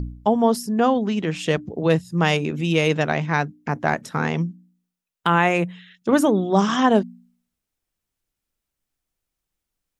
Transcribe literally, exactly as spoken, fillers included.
almost no leadership with my V A that I had at that time. I, there was a lot of